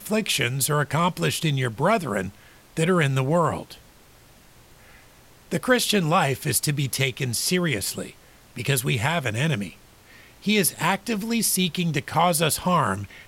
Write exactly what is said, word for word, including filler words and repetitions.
afflictions are accomplished in your brethren that are in the world. The Christian life is to be taken seriously because we have an enemy. He is actively seeking to cause us harm